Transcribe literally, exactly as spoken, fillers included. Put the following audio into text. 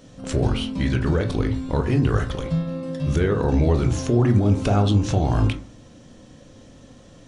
force, either directly or indirectly. There are more than forty-one thousand farms